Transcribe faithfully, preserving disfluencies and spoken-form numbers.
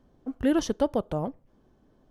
πλήρωσε το ποτό